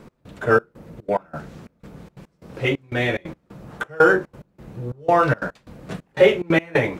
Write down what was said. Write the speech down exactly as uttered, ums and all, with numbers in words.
Kurt Warner. Peyton Manning. Kurt Warner. Peyton Manning.